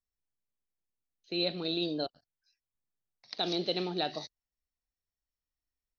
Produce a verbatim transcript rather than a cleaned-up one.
Sí, es muy lindo. También tenemos la costa.